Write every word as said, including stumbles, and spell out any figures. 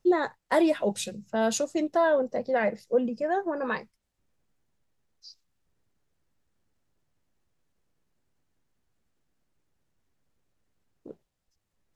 لا، اريح اوبشن. فشوف انت، وانت اكيد عارف، قول لي كده وانا معاك.